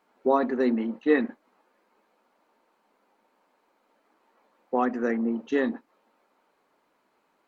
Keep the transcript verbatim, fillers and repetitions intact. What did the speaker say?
Why do they need gin? Why do they need gin?